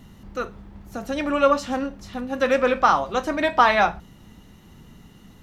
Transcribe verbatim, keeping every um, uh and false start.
แต่ฉันยังไม่รู้เลยว่าฉันฉันฉันจะได้ไปหรือเปล่าแล้วฉันไม่ได้ไปอ่ะ